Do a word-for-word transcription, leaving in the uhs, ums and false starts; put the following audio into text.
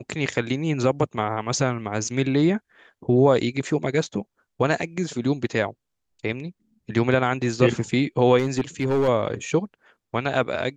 ممكن يخليني نظبط مع مثلا مع زميل ليا، هو يجي في يوم اجازته وانا اجز في اليوم بتاعه. فاهمني؟ اليوم اللي انا عندي الظرف فيه هو ينزل فيه هو الشغل، وانا ابقى